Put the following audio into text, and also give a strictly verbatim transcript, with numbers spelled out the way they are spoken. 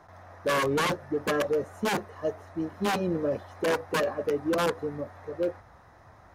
باید به بررسی تطبیقی این مکتب در ادبیات مختلف